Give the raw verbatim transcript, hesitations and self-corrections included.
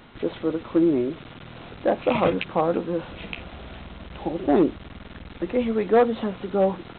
just for the cleaning. That's the hardest part of the whole thing. Okay, here we go. This has to go